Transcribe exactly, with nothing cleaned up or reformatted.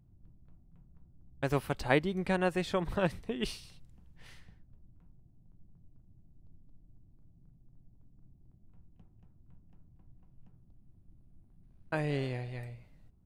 Also verteidigen kann er sich schon mal nicht. Eieiei.